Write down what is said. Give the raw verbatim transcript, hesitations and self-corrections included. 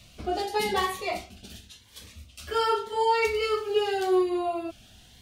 Put that toy in the basket. Good boy, Blue Blue.